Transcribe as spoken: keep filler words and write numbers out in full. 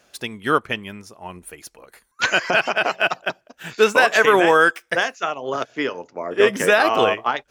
posting your opinions on Facebook. Does that okay, ever that, work? That's out of left field, Mark. Okay. Exactly. Uh, I